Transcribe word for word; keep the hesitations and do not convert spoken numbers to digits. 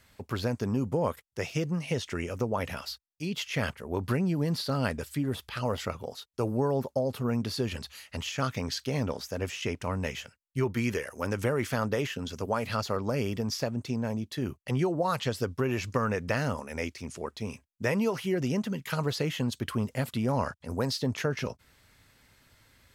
will present the new book, The Hidden History of the White House. Each chapter will bring you inside the fierce power struggles, the world-altering decisions, and shocking scandals that have shaped our nation. You'll be there when the very foundations of the White House are laid in seventeen ninety-two, and you'll watch as the British burn it down in eighteen fourteen. Then you'll hear the intimate conversations between F D R and Winston Churchill,